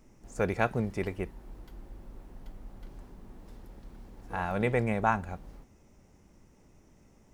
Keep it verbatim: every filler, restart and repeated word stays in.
สวัสดีครับคุณจิรกิจอ่าวันนี้เป็นไงบ้างครับ